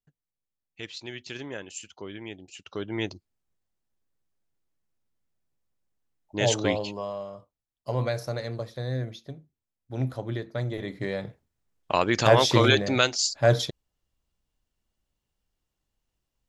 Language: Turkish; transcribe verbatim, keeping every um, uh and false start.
Hepsini bitirdim yani. Süt koydum yedim. Süt koydum yedim. Allah Nesquik. Allah. Ama ben sana en başta ne demiştim? Bunu kabul etmen gerekiyor yani. Abi Her tamam kabul ettim şeyinle. ben. s- Her şey.